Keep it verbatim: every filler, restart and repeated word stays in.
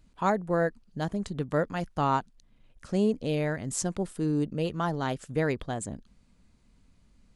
Hard work, nothing to divert my thought, clean air, and simple food made my life very pleasant.